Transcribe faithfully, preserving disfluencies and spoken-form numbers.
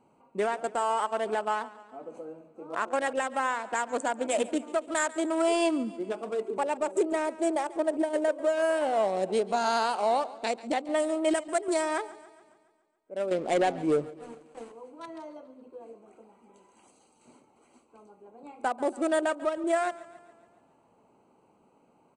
Di ba? Totoo ako naglaba? Ako naglaba. Tapos sabi niya, i-tiktok natin, Wim. Palabasin natin. Ako naglalaba. O, di ba? O, kahit dyan lang yung nilaban niya. Pero Wim, I love you. Tapos ko na laban niya.